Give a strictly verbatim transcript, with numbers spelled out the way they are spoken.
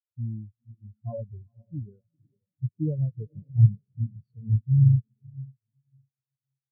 to the holiday here, I feel like it's kind of so,